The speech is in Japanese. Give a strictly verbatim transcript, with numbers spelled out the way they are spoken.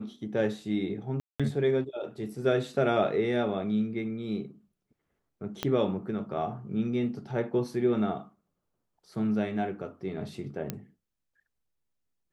聞きたいし、本当にそれがじゃあ実在したら エーアイ は人間に牙を向くのか、人間と対抗するような存在になるかっていうのは知りたいね。